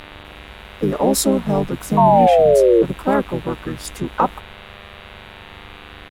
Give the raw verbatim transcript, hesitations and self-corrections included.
They also held examinations for the clerical workers to upgrade